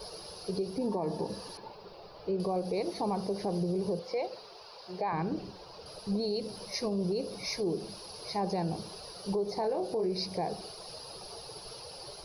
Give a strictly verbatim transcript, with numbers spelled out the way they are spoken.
এটি একটি গল্প। এই গল্পের সমার্থক শব্দগুলো হচ্ছে গান, গীত, সঙ্গীত, সুর, সাজানো, গোছালো, পরিষ্কার।